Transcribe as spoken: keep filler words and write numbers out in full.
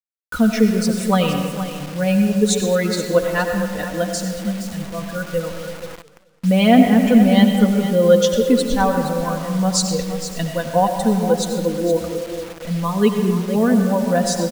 Country was aflame, rang with the stories of what happened at Lexington and Bunker Hill. Man after man from the village took his powder horn and musket and went off to enlist for the war, and Molly grew more and more restless